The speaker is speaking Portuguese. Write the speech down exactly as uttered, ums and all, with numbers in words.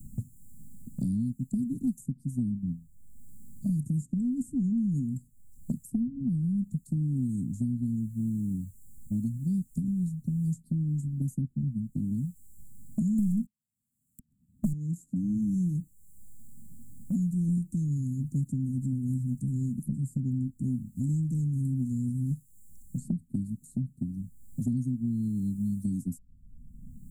Ah, quanto dinheiro que você quiser, mano. Ah, tem que falar assim, pode ser amanhã, porque já já eu vou, vou dormir e tal, então acho que hoje não dá certo pra mim, tá ligado? Uhum. Eu acho que um dia ele tem a oportunidade de jogar junto aí, depois vai ser muito linda e maravilhosa, né? Com certeza, com certeza. Já jogou alguma vez assim?